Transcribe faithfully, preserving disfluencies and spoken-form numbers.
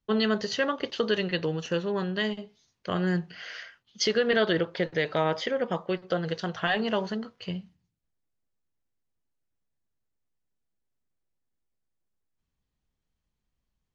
부모님한테 실망 끼쳐드린 게 너무 죄송한데, 나는 지금이라도 이렇게 내가 치료를 받고 있다는 게 참 다행이라고 생각해.